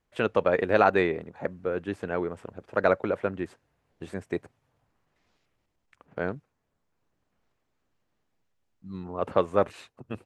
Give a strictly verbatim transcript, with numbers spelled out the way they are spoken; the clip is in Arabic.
الاكشن الطبيعي اللي هي العاديه يعني، بحب جيسون قوي مثلا، بحب اتفرج على كل افلام جيسون، جيسون ستيتم. فاهم؟ ما تهزرش.